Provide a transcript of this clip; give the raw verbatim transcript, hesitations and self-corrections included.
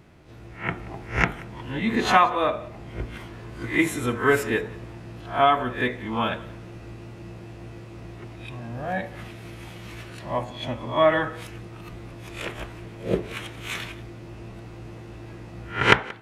Now you can chop up the pieces of brisket however thick you want it. Alright, off the chunk of butter.